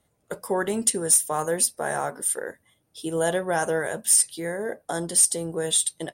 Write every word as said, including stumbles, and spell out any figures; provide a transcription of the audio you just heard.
According to his father's biographer, he led a rather obscure, undistinguished, and